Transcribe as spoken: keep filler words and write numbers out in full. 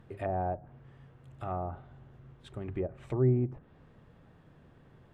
at uh, it's going to be at three